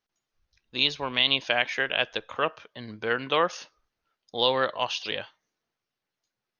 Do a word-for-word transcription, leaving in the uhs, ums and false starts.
These were manufactured at the Krupp in Berndorf, Lower Austria.